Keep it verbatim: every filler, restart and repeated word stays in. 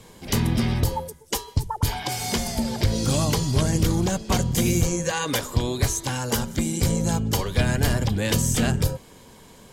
Como en una partida me jugué hasta la vida por ganarme esa